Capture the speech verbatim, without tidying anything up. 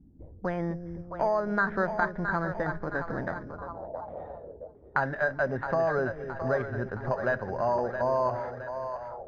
when all matter of fact and common sense goes out the window. And, uh, and as far as races at the top level, are, are